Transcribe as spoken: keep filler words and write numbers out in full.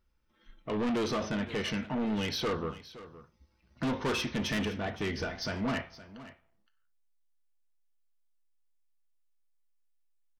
a Windows Authentication only server. And of course you can change it back the exact same way.